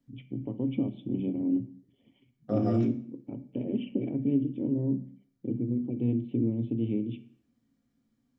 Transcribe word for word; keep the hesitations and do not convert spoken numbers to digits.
tipo, um pacote ósseo no geral, né? Aham. E até, acredite ou não, eu tive uma cadeira de segurança de redes